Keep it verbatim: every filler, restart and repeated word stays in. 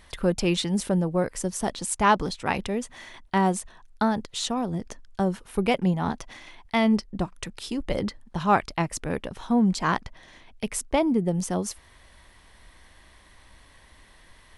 Quotations from the works of such established writers as Aunt Charlotte of Forget-Me-Not and Doctor Cupid, the heart expert of Home Chat, expended themselves